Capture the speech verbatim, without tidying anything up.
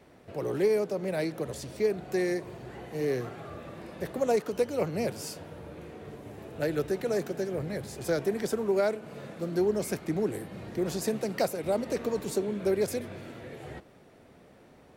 Pololeo también, ahí conocí gente. Eh, es como la discoteca de los nerds. La biblioteca es la discoteca de los nerds. O sea, tiene que ser un lugar donde uno se estimule, que uno se sienta en casa. Realmente es como tu segundo, debería ser